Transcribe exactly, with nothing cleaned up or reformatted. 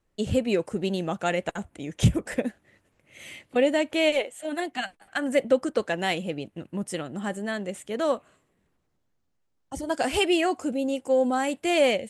蛇を首に巻かれたっていう記憶。これだけ、そうなんか、あのぜ毒とかない蛇のもちろんのはずなんですけど、あ、そうなんか蛇を首にこう巻いて、